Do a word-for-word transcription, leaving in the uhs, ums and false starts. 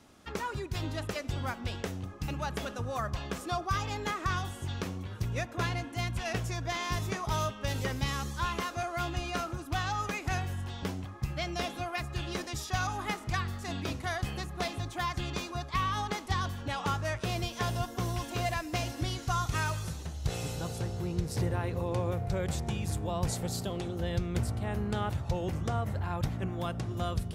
No, you didn't just interrupt me. And what's with the warble? Snow White in the house. You're quite a dancer, too bad you opened your mouth. I have a Romeo who's well rehearsed. Then there's the rest of you, the show has got to be cursed. This play's a tragedy without a doubt. Now are there any other fools here to make me fall out? With love's like wings did I o'er-perch these walls, for stony limits cannot hold love out. And what love